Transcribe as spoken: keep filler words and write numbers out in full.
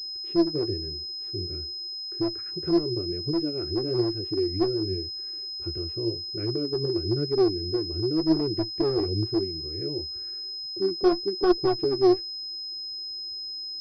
치유가 되는 순간, 그 캄캄한 밤에 혼자가 아니라는 사실에 위안을 받아서 날 밝으면 만나기로 했는데 만나보는 늑대와 염소인 거예요. 꿀꺽 꿀꺽 골짜기